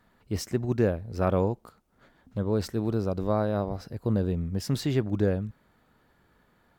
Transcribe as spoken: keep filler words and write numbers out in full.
Jestli bude za rok, nebo jestli bude za dva, já vás jako nevím. Myslím si, že bude.